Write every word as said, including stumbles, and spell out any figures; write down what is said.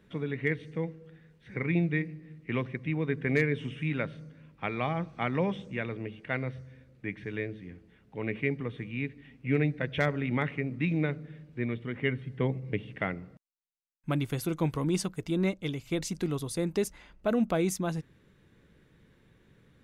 del Ejército se rinde el objetivo de tener en sus filas a, la, a los y a las mexicanas de excelencia, con ejemplo a seguir y una intachable imagen digna de nuestro ejército mexicano. Manifestó el compromiso que tiene el ejército y los docentes para un país más